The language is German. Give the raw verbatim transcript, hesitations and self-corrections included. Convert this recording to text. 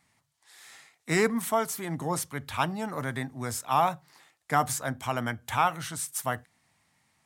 Ebenfalls wie in Großbritannien oder den U S A gab es ein parlamentarisches Zwei